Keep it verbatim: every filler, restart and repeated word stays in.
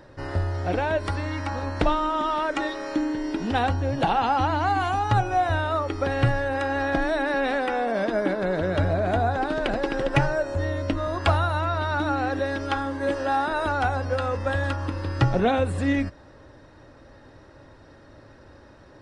रसिक पार नंदलाल पे रसिक पार नंदलाल पे रसिक